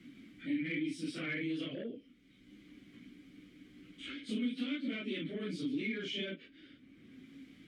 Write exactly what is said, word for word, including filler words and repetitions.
and maybe society as a whole. So we've talked about the importance of leadership,